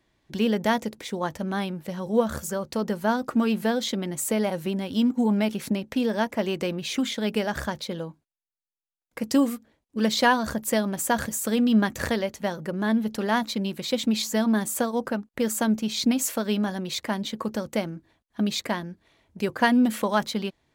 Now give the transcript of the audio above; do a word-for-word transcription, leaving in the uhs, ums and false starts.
בלי לדעת את פשורת המים והרוח זה אותו דבר כמו עיוור שמנסה להבין האם הוא עומד לפני פיל רק על ידי מישוש רגל אחת שלו. כתוב, ולשער החצר מסך עשרים מימת חלת וארגמן ותולעת שני ושש משזר מעשר רוקם. פרסמתי שני ספרים על המשכן שכותרתם, המשכן, דיוקן מפורט שלי.